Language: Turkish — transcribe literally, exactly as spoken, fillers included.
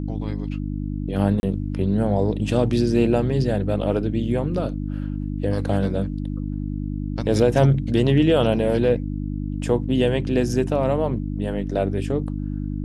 olay var. Yani bilmiyorum Allah, inşallah biz de zehirlenmeyiz yani. Ben arada bir yiyorum da Abi ben de yemekhaneden. ben Ya de çok zaten beni biliyorsun hani öyle çok bir yemek lezzeti aramam yemeklerde çok.